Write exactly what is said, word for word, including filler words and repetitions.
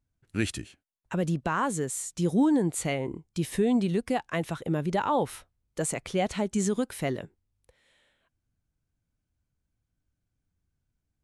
Richtig. Aber die Basis, die ruhenden Zellen, die füllen die Lücke einfach immer wieder auf. Das erklärt halt diese Rückfälle.